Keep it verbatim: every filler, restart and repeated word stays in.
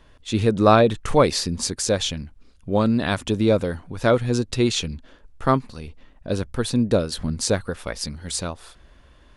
She had lied twice in succession, one after the other, without hesitation, promptly, as a person does when sacrificing herself.